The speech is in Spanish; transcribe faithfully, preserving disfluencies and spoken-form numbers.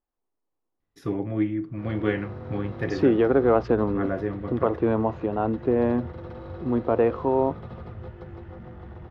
Estuvo muy, muy bueno, muy Sí, yo interesante. creo que va a ser un, Ojalá sea un buen un partido. partido emocionante, muy parejo.